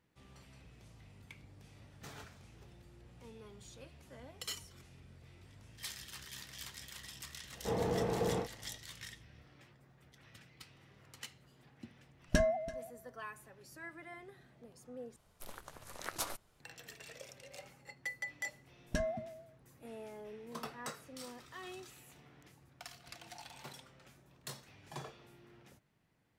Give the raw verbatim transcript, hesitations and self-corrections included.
And then shake this. This is the glass that we serve it in. Nice me. And we'll add some more ice.